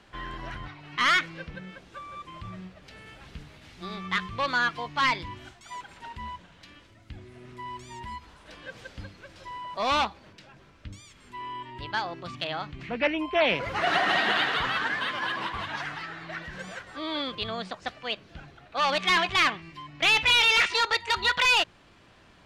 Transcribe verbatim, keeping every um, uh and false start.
Ah! Hmm, takbo mga kupal. Oh! Diba, ubos kayo? Magaling ka eh. Hmm, tinusok sa puwet. Oh, wait lang, wait lang. Pre, pre, relax nyo, butlog nyo, pre!